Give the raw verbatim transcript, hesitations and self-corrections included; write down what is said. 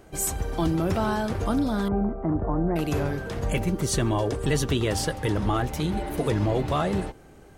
On mobile, online and on radio. Qegħdin tisimgħu l-S B S bil-Malti fuq il-mobile